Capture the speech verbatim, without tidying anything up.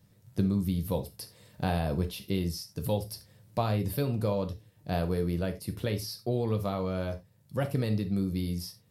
the movie Vault, uh, which is the vault by the Film God, uh, where we like to place all of our recommended movies